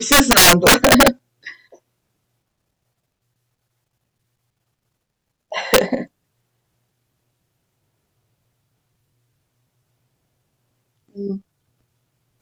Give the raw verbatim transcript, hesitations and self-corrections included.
precisando. Hum.